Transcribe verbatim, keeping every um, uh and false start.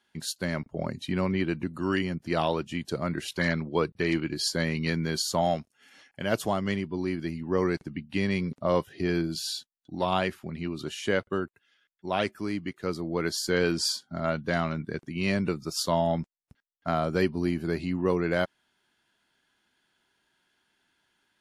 standpoint. You don't need a degree in theology to understand what David is saying in this psalm. And that's why many believe that he wrote it at the beginning of his life when he was a shepherd, likely because of what it says uh, down in, at the end of the psalm. Uh, they believe that he wrote it after